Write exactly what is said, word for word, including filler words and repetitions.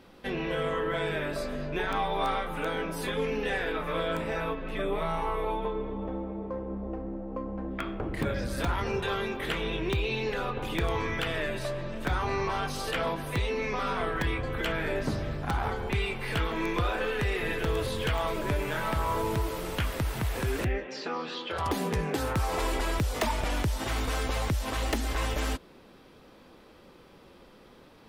Now I've learned to never help you out, 'cause I'm done cleaning up your mess. Found myself in my regrets. I've become a little stronger now, a little stronger now.